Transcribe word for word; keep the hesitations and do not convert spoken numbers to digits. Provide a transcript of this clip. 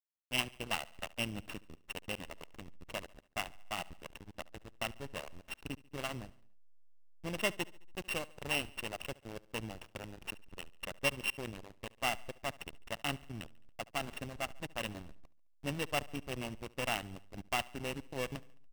e anche l'altra N C T, che viene la versione ufficiale per fare di attività per settanta giorni, scritturalmente. In effetti spesso Rachel e la sua corte mostrano tristezza per rispondere per parte Patrizia, anzi no, al quale se ne va, ne faremo noi. Nel mio partito non voteranno compatti le riforme,